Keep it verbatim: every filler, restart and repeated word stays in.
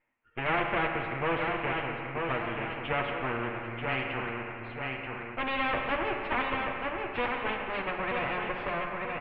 The Outback is the most efficient because it is just for major, major. I mean, let me talk about, let me just briefly, and then we're going to end the song, we're going to